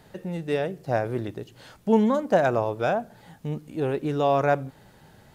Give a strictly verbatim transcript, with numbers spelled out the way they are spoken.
deyək, təvil edir. Bundan da əlavə, ilə Rəbb